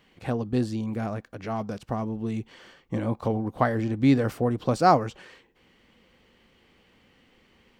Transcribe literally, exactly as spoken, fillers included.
hella busy and got like a job that's probably, you know, requires you to be there forty plus hours.